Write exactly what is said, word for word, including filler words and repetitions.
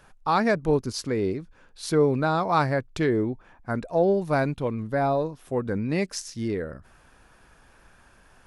I had bought a slave, so now I had two, and all went on well for the next year.